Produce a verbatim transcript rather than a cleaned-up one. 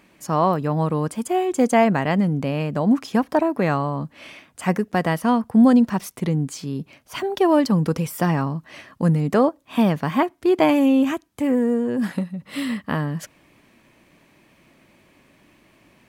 그래서 영어로 제잘제잘 말하는데 너무 귀엽더라고요. 자극받아서 굿모닝 팝스 들은 지 삼 개월 정도 됐어요. 오늘도 have a happy day 하트. 아,